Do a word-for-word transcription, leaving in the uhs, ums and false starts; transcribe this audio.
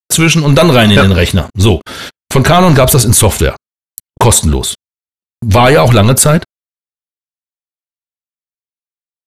zwischen und dann rein in ja. den Rechner. So. Von Canon gab es das in Software. Kostenlos. War ja auch lange Zeit.